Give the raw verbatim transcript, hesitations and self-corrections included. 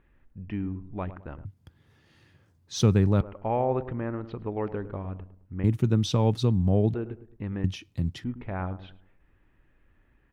do like them. So they left all the commandments of the Lord their God, made for themselves a molded image and two calves,